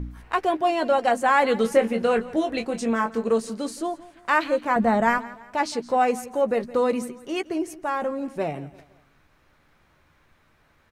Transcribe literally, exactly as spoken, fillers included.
A campanha do agasalho do servidor público de Mato Grosso do Sul arrecadará cachecóis, cobertores, itens para o inverno.